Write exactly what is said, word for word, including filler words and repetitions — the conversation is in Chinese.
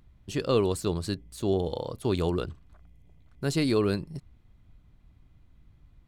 去俄罗斯，我们是坐坐游轮，那些游轮